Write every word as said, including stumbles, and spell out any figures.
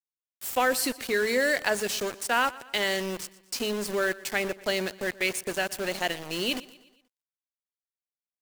far superior as a shortstop, and teams were trying to play him at third base because that's where they had a need.